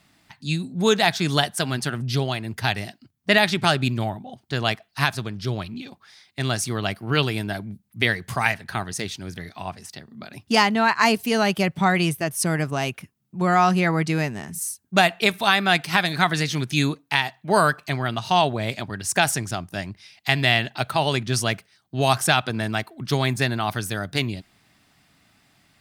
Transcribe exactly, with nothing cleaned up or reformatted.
you would actually let someone sort of join and cut in. That'd actually probably be normal to like have someone join you, unless you were like really in that very private conversation. It was very obvious to everybody. Yeah, no, I, I feel like at parties, that's sort of like, we're all here, we're doing this. But if I'm like having a conversation with you at work and we're in the hallway and we're discussing something, and then a colleague just like walks up and then like joins in and offers their opinion.